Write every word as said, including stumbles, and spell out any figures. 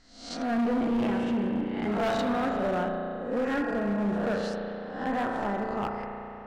London in the afternoon, and got to North Villa, where I'm going home first, at about five o'clock.